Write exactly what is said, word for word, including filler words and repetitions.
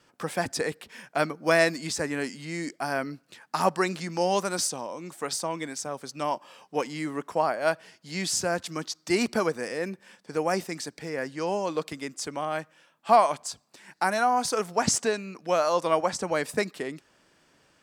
prophetic um, when you said, you know, you, um, I'll bring you more than a song, for a song in itself is not what you require. You search much deeper within through the way things appear. You're looking into my heart. And in our sort of Western world and our Western way of thinking,